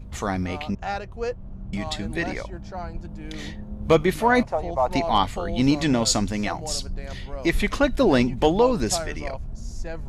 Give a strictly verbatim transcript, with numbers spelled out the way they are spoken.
for I make uh, adequate YouTube uh, video. You're trying to do, but before uh, I tell you about the offer, you need to know something else. If you click the link below this video,